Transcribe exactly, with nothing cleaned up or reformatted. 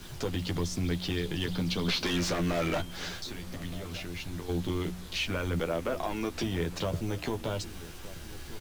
Tabii ki basındaki yakın çalıştığı insanlarla, sürekli bilgi alışverişinde olduğu kişilerle beraber anlatıyı, etrafındaki o pers